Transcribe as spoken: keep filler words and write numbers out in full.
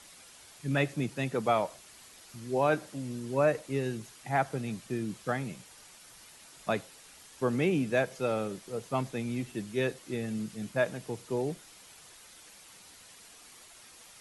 it makes me think about what what is happening to training. Like, for me, that's a, a something you should get in, in technical school.